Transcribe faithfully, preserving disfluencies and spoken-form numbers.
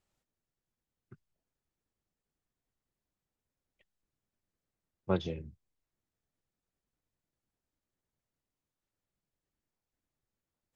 맞아요.